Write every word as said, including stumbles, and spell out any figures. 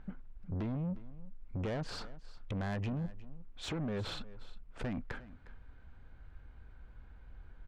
Be, guess, imagine, surmise, think.